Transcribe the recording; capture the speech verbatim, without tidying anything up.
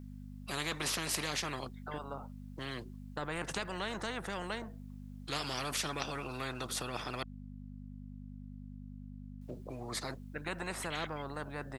انا جايب بلاي ستيشن ثلاثة عشان اقعد. لا والله. امم طب هي بتتلعب اونلاين؟ طيب فيها اونلاين؟ لا ما اعرفش انا بقى حوار الاونلاين ده بصراحه. انا وساعات ده بجد نفسي العبها والله بجد.